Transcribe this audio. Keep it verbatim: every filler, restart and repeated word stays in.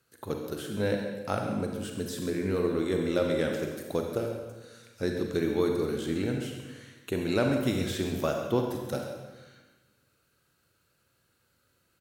Είναι, αν με, τους, με τη σημερινή ορολογία μιλάμε για ανθεκτικότητα, δηλαδή το περιβόητο resilience, και μιλάμε και για συμβατότητα.